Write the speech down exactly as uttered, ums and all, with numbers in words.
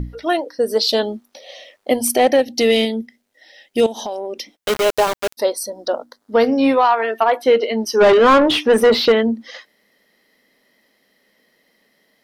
plank position instead of doing your hold in your downward facing dog. When you are invited into a lunge position,